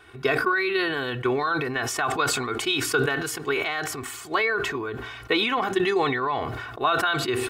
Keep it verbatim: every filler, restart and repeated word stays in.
decorated and adorned in that southwestern motif, so that just simply adds some flair to it that you don't have to do on your own. A lot of times if